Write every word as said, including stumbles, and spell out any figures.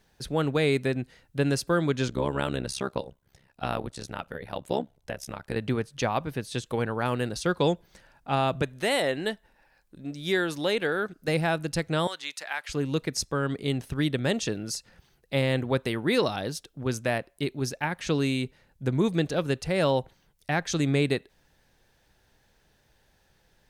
this one way, then then the sperm would just go around in a circle, uh, which is not very helpful. That's not going to do its job if it's just going around in a circle. Uh, but then years later, they have the technology to actually look at sperm in three dimensions. And what they realized was that it was actually the movement of the tail actually made it